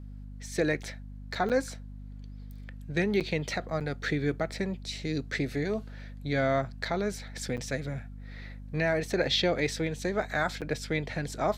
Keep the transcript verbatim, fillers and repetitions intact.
select colors. Then you can tap on the preview button to preview your colors screensaver. Now it's going to show a screensaver after the screen turns off.